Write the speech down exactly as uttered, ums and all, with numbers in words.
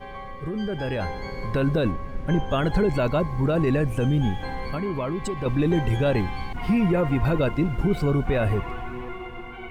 रुंद दऱ्या, दलदल आणि पाणथळ जागात बुडालेल्या जमिनी आणि वाळूचे दबलेले ढिगारे ही या विभागातील भूस्वरूपे आहेत.